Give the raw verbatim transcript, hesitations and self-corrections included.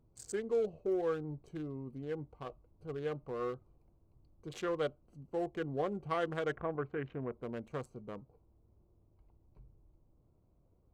single horn to the imp- to the Emperor to show that Vulcan one time had a conversation with them and trusted them.